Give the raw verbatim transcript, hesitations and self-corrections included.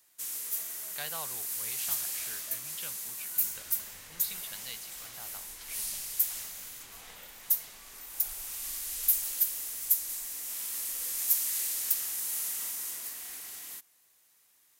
该道路为上海市人民政府指定的中心城内景观大道之一。